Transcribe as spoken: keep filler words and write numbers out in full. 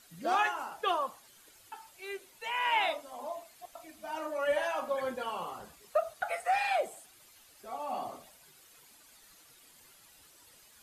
What the fuck is this? The whole fucking battle royale going on. What the fuck is this? Dog.